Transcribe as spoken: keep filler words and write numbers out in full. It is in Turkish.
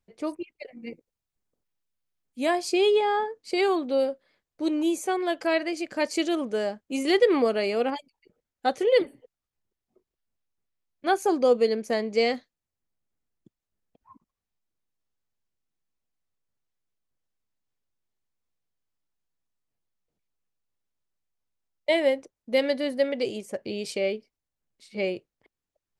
Çok iyi. Ya şey ya şey oldu. Bu Nisan'la kardeşi kaçırıldı. İzledin mi orayı? Orayı hatırlıyor musun? Nasıldı o bölüm sence? Evet. Demet Özdemir de iyi, iyi şey. Şey.